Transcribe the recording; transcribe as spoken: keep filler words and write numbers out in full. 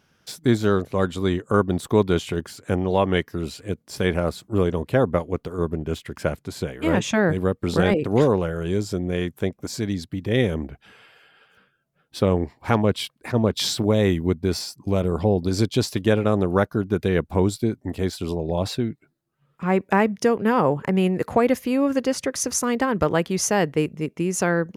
These are largely urban school districts, and the lawmakers at State House really don't care about what the urban districts have to say, right? Yeah, sure. They represent right. the rural areas, and they think the cities be damned. So how much how much sway would this letter hold? Is it just to get it on the record that they opposed it in case there's a lawsuit? I, I don't know. I mean, quite a few of the districts have signed on, but like you said, they, they, these are